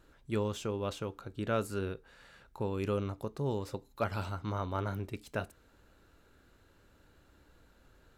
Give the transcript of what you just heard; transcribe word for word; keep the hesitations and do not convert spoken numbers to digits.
洋書和書限らずこういろんなことをそこからまあ学んできた。